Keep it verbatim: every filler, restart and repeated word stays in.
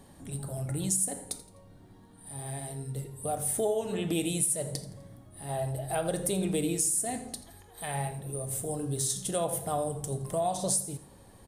click on reset, and your phone will be reset and everything will be reset, and your phone will be switched off now to process the